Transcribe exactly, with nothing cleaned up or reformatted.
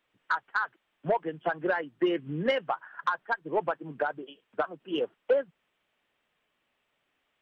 attacked Morgan Tsvangirai. They've never attacked Robert Mugabe, ZANU P F.